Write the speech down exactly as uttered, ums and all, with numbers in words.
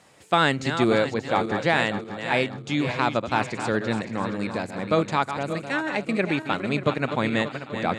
fun to do it with Doctor Jen. I do have a plastic surgeon that normally does my Botox, but I was like, ah, I think it'll be fun. Let me book an appointment with Doctor